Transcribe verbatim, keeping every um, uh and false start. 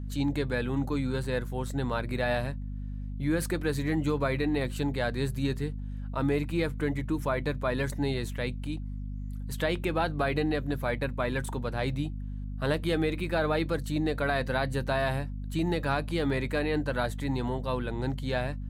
چین کے بیلون کو U S air force نے مار گرایا ہے۔ یو ایس کے پریزیڈنٹ جو بائیڈن نے ایکشن کے آدیش دیے تھے۔ امریکی F twenty two fighter pilots نے یہ اسٹرائک کی۔ اسٹرائک کے بعد بائیڈن نے اپنے فائٹر پائلٹس کو بدھائی دی۔ حالانکہ امریکی کارروائی پر چین نے کڑا اعتراض جتایا ہے۔ چین نے کہا کہ امریکہ نے انترراشٹریہ نیاموں کا النگھن کیا ہے